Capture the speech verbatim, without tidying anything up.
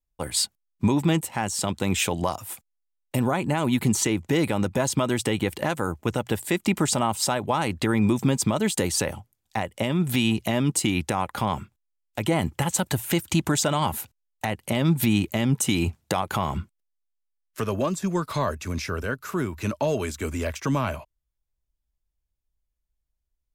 Movement has something she'll love. And right now, you can save big on the best Mother's Day gift ever with up to fifty percent off site-wide during Movement's Mother's Day sale at M V M T dot com. Again, that's up to fifty percent off at M V M T dot com. For the ones who work hard to ensure their crew can always go the extra mile,